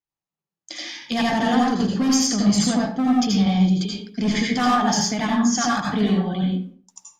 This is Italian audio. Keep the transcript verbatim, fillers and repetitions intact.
E ha parlato di questo nei suoi appunti inediti, rifiutava la speranza a priori.